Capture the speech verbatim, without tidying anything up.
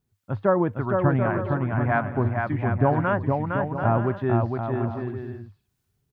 Let's start with the Let's returning items. Returning items. We have, of course, the sushi donut, donut, uh, which is, uh, which is, uh, which is